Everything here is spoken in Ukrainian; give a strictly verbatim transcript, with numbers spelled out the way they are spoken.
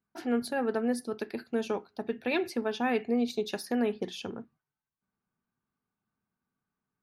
фінансує видавництво таких книжок, та підприємці вважають нинішні часи найгіршими.